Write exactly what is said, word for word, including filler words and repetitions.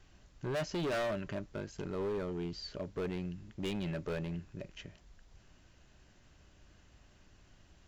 Let's say you are on campus to lower your risk of burning, being in a burning lecture.